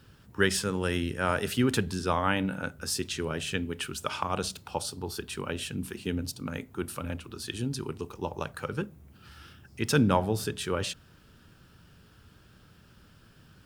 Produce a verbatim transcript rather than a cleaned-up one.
recently, uh, if you were to design a, a situation which was the hardest possible situation for humans to make good financial decisions, it would look a lot like COVID. It's a novel situation.